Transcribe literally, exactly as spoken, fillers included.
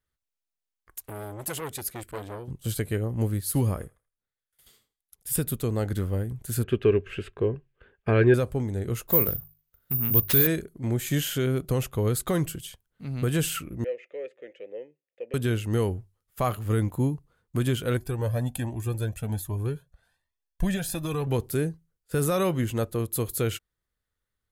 Mi też ojciec kiedyś powiedział coś takiego. Mówi, słuchaj, ty se tu to nagrywaj, ty se tu to rób wszystko, ale nie zapominaj o szkole, mhm. bo ty musisz tą szkołę skończyć. Mhm. Będziesz miał szkołę skończoną, to będziesz miał fach w ręku, będziesz elektromechanikiem urządzeń przemysłowych, pójdziesz se do roboty, se zarobisz na to, co chcesz